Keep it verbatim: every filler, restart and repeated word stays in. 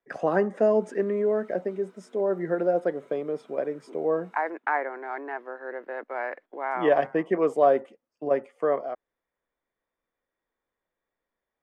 Kleinfeld's in New York, I think, is the store. Have you heard of that? It's like a famous wedding store. I I don't know. I never heard of it, but wow. Yeah, I think it was like like from